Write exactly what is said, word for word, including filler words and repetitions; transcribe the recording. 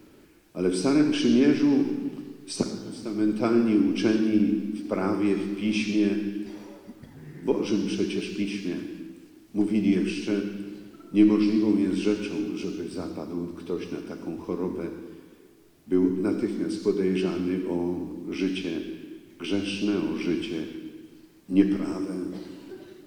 Ale w Starym Przymierzu starotestamentalni uczeni w prawie, w Piśmie, Bożym przecież Piśmie, mówili jeszcze, niemożliwą jest rzeczą, żeby zapadł ktoś na taką chorobę, był natychmiast podejrzany o życie grzeszne, o życie nieprawe.